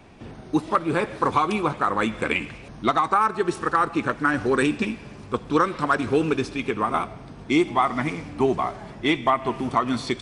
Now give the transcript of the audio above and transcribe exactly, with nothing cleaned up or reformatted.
उस पर जो है प्रभावी वह कार्रवाई करें। लगातार जब इस प्रकार की घटनाएं हो रही थी तो तुरंत हमारी होम मिनिस्ट्री के द्वारा एक बार नहीं दो बार, एक बार तो दो हज़ार छह